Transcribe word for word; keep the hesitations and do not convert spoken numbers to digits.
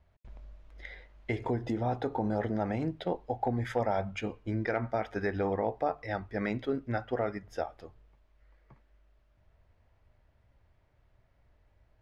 È coltivato come ornamento o come foraggio in gran parte dell'Europa è ampiamente naturalizzato.